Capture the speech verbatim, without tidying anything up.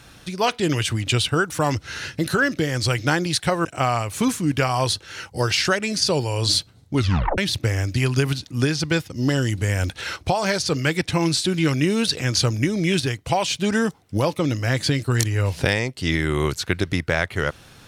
Deluctin, which we just heard from, and current bands like nineties cover uh, Foo Foo Dolls or shredding solos with Life's band, the Elizabeth Mary Band. Paul has some Megatone Studio news and some new music. Paul Schluter, welcome to Max Inc Radio. Thank you. It's good to be back here.